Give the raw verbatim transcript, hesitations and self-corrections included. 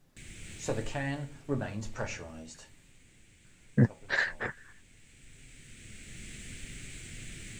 So the can remains pressurized.